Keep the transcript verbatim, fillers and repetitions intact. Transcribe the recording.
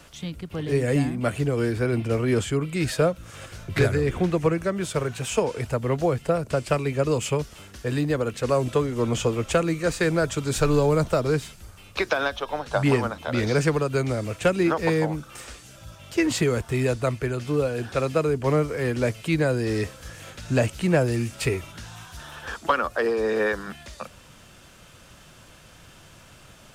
Sí, qué polémica. Eh, ahí ¿eh? imagino que debe ser entre Ríos y Urquiza. Claro. Desde Juntos por el Cambio se rechazó esta propuesta. Está Charly Cardoso en línea para charlar un toque con nosotros. Charly, ¿qué haces? Nacho te saluda, buenas tardes. ¿Qué tal, Nacho? ¿Cómo estás? Bien, muy buenas tardes. Bien, gracias por atendernos. Charly, no, eh, ¿quién lleva esta idea tan pelotuda de tratar de poner eh, la esquina de la esquina del Che? Bueno, eh...